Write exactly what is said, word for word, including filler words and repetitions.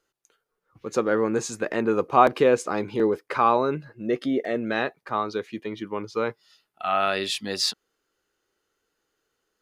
What's up, everyone? This is the end of the podcast. I'm here with Colin, Nikki, and Matt. Colin, is there a few things you'd want to say? Uh, I just made some